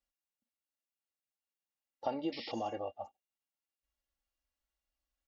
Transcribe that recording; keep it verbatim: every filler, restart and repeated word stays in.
단기부터 말해봐봐.